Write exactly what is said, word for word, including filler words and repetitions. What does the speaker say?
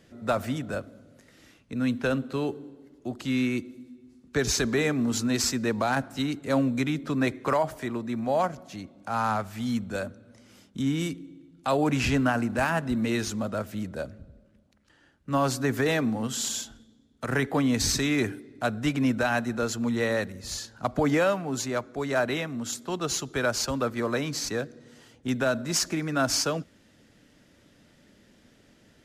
da vida. E, no entanto, o que percebemos nesse debate é um grito necrófilo de morte à vida e à originalidade mesma da vida. Nós devemos reconhecer a dignidade das mulheres. Apoiamos e apoiaremos toda a superação da violência e da discriminação